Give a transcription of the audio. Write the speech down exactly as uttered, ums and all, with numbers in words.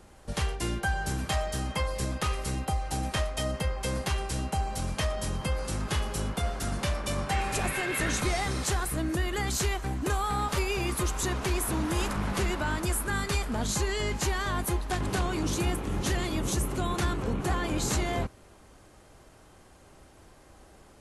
Czasem coś wiem, czasem mylę się, no i cóż przepisu nikt chyba nie zna, nie ma życia. Cud tak to już jest, że nie wszystko nam udaje się.